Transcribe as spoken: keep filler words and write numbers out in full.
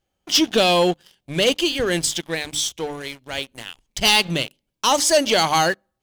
Why don't you go make it your Instagram story right now? Tag me. I'll send you a heart.